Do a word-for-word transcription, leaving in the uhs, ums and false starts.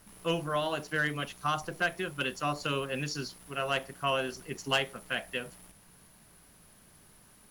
overall it's very much cost effective, but it's also, and this is what I like to call it, is it's life effective.